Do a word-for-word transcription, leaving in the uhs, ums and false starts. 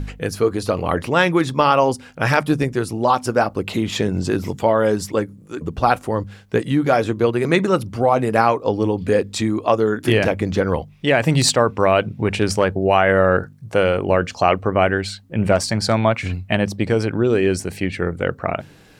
It's focused on large language models. I have to think there's lots of applications as far as like the, the platform that you guys are building. And maybe let's broaden it out a little bit to other yeah. tech in general. Yeah, I think you start broad, which is like, why are the large cloud providers investing so much? Mm-hmm. And it's because it really is the future of their product.